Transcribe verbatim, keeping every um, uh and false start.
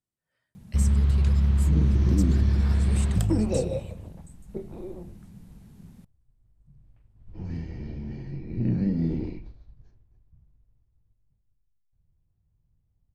Es wird jedoch empfohlen, das Präparat nüchtern einzunehmen.